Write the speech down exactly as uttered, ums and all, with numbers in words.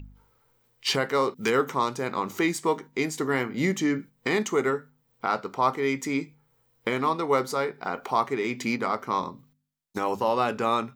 Check out their content on Facebook, Instagram, YouTube, and Twitter at the Pocket AT, and on their website at pocket A T dot com. Now with all that done,